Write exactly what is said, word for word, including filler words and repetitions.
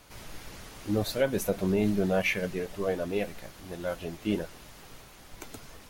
Non sarebbe stato meglio nascere addirittura in America, nell'Argentina?